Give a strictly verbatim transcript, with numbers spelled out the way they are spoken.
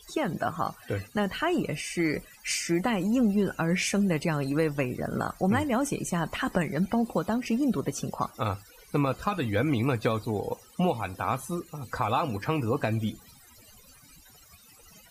骗的哈。对，那他也是时代应运而生的这样一位伟人了。我们来了解一下他本人，包括当时印度的情况啊。那么他的原名呢叫做莫罕达斯啊卡拉姆昌德甘地。